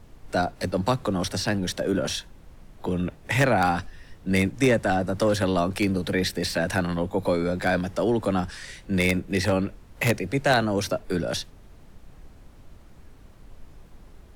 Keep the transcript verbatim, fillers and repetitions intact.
että, että on pakko nousta sängystä ylös, kun herää, niin tietää, että toisella on kintut ristissä, että hän on ollut koko yön käymättä ulkona, niin, niin se on heti pitää nousta ylös.